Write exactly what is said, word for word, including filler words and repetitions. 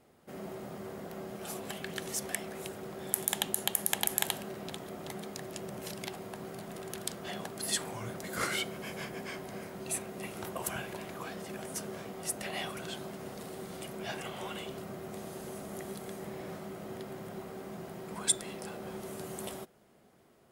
This baby. I hope this works because listen, over it's ten euros. We have no money. U S B.